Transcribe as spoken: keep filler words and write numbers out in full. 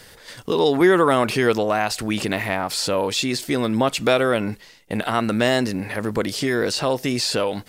a little weird around here the last week and a half, so she's feeling much better and, and on the mend, and everybody here is healthy, so